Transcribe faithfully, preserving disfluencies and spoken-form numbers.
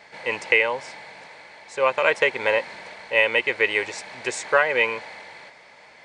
entails. So I thought I'd take a minute and make a video just describing